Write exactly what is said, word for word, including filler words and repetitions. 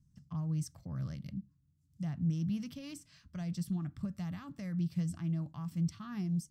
always correlated. That may be the case, but I just want to put that out there because I know oftentimes